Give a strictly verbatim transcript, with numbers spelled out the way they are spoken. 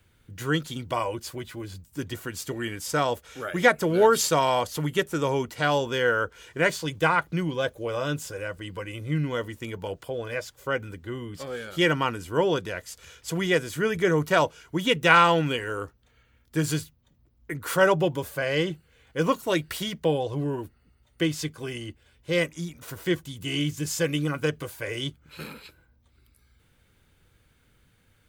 drinking bouts, which was the different story in itself. Right. We got to That's... Warsaw, so we get to the hotel there. And actually, Doc knew Lech Walesa and everybody, and he knew everything about Polonesque Fred and the Goose. Oh, yeah. He had him on his Rolodex. So we had this really good hotel. We get down there. There's this incredible buffet. It looked like people who were basically hadn't eaten for fifty days descending on that buffet.